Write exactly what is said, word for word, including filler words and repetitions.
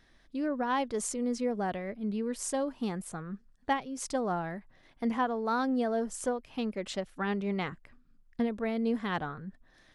You arrived as soon as your letter, and you were so handsome, that you still are, and had a long yellow silk handkerchief round your neck, and a brand new hat on.